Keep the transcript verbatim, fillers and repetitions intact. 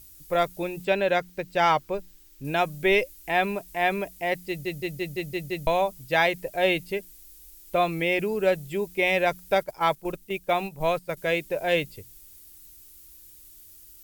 प्रकुञ्चन रक्तचाप नब्बे M M H भऽ जाइत अछि तऽ मेरुरज्जुकेँ रक्तक आपूर्ति कम भऽ सकैत अछि।